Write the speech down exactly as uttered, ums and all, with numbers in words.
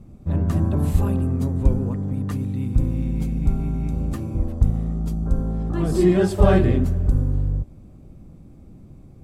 and end up fighting over what we believe. I see us fighting.